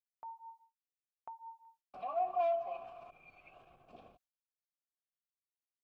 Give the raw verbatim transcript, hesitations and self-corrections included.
Door closing.